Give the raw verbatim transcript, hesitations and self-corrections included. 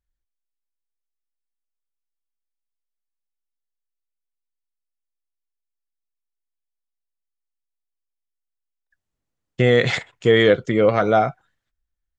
Qué, qué divertido, ojalá.